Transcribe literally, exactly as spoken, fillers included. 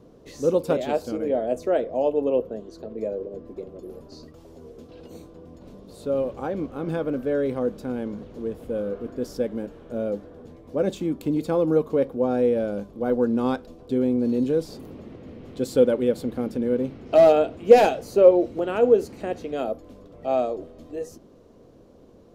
Little touches. They absolutely Tony. are. That's right. All the little things come together to make the game what it is. So I'm I'm having a very hard time with uh, with this segment. Uh, why don't you can you tell them real quick why uh, why we're not doing the ninjas, just so that we have some continuity? Uh, yeah. So when I was catching up, uh, this